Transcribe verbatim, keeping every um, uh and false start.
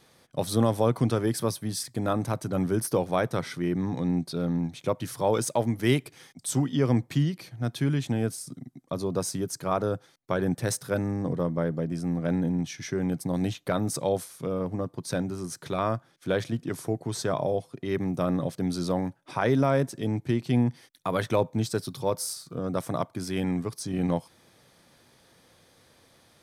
auf so einer Wolke unterwegs warst, wie ich es genannt hatte, dann willst du auch weiter schweben. Und ähm, ich glaube, die Frau ist auf dem Weg zu ihrem Peak natürlich. Ne, jetzt, also, dass sie jetzt gerade bei den Testrennen oder bei, bei diesen Rennen in Shishön jetzt noch nicht ganz auf äh, hundert Prozent ist, ist klar. Vielleicht liegt ihr Fokus ja auch eben dann auf dem Saison-Highlight in Peking. Aber ich glaube, nichtsdestotrotz, äh, davon abgesehen, wird sie noch